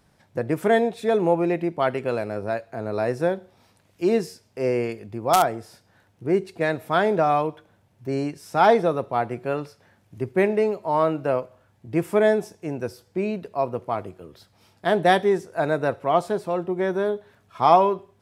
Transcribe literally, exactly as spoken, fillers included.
The differential mobility particle analyzer is a device which can find out the size of the particles depending on the difference in the speed of the particles, and that is another process altogether, how